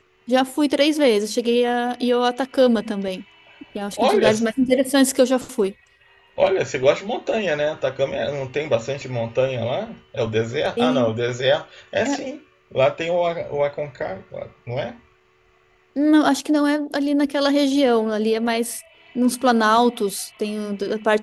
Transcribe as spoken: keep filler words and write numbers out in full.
Já fui três vezes. Cheguei a ir ao Atacama também. E acho que é um dos Olha, lugares mais interessantes que eu já fui. olha, você gosta de montanha, né? Atacama é- não tem bastante montanha lá? É o deserto? Ah, não, o Tem. deserto. É é, sim. Lá tem o, A- o Aconcagua, não é? não, acho que não é ali naquela região. Ali é mais nos planaltos. Tem o- a parte